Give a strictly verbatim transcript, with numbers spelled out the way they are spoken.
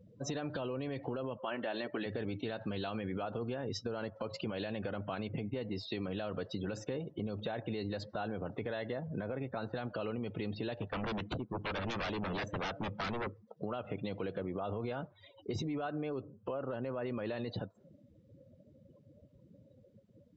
Shriram colony में कूड़ा व पानी डालने को लेकर बीती रात महिलाओं में विवाद हो गया। इस दौरान एक पक्ष की महिला ने गर्म पानी फेंक दिया, जिससे महिला और बच्चे झुलस गए। इन्हें उपचार के लिए जिला अस्पताल में भर्ती कराया गया। नगर के कांसीराम कॉलोनी में प्रेमशिला के कमरे में ठीक ऊपर रहने वाली महिला से रात में पानी व कूड़ा फेंकने को लेकर विवाद हो गया। इसी विवाद में ऊपर रहने वाली महिला ने छत